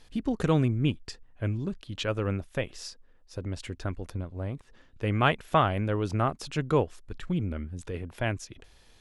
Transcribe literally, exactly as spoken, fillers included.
People could only meet and look each other in the face, said Mister Templeton at length. They might find there was not such a gulf between them as they had fancied.